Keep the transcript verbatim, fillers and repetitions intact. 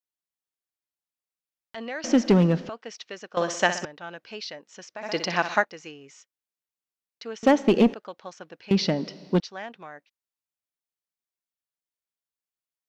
A nurse is doing a focused physical assessment on a patient suspected to have heart disease. To assess the apical pulse of the patient, which landmark